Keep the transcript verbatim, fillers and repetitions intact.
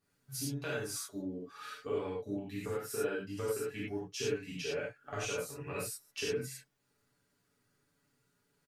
intens cu, uh, cu diverse, diverse triburi celtice, așa se numesc, celți.